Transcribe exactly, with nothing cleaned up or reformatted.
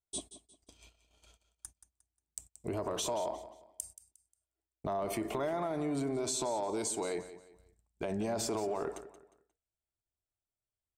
We have our saw. Now, if you plan on using this saw this way, then yes, it'll work.